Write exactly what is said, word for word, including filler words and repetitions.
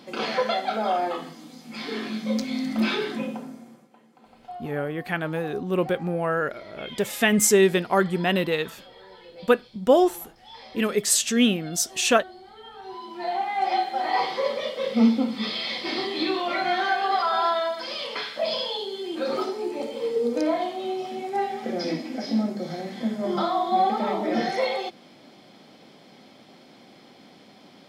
You know, you're kind of a little bit more uh, defensive and argumentative. But both, you know, extremes shut...